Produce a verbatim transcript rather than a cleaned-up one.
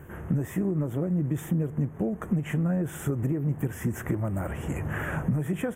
носило название «Бессмертный полк», начиная с древнеперсидской монархии. Но сейчас